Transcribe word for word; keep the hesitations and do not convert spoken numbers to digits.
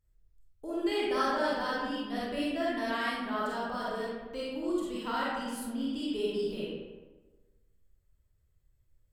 उं'दे दादा दादी नरपेंद्र नारायण राजा ब्हादर ते कूच बिहार दी सुनीति देवी हे।